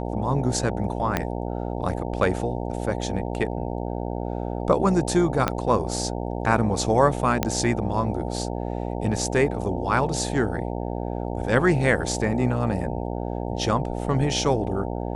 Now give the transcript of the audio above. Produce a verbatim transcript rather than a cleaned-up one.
The mongoose had been quiet, like a playful, affectionate kitten. But when the two got close, Adam was horrified to see the mongoose, in a state of the wildest fury, with every hair standing on end, jump from his shoulder